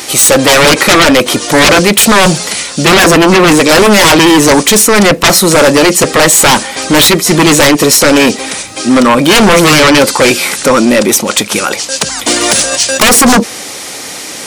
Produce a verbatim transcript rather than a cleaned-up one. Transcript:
i sa devojkama, neki porodično. Bilo je zanimljivo i za gledanje, ali i za učestvovanje, pa su za radionice plesa na Šipci bili zainteresovani mnogi, možda i oni od kojih to ne bismo očekivali. Posebno